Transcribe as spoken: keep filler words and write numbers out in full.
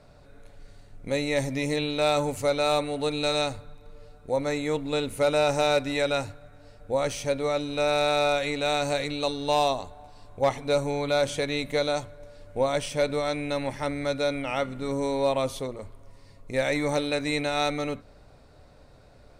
من يهده الله فلا مضل له ومن يضلل فلا هادي له، وأشهد أن لا إله إلا الله وحده لا شريك له، وأشهد أن محمدًا عبده ورسوله. يا أيها الذين آمنوا